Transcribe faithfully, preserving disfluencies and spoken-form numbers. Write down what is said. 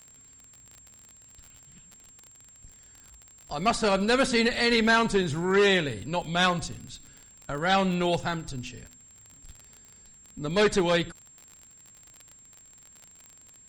I must say I've never seen any mountains really, not mountains, around Northamptonshire. The motorway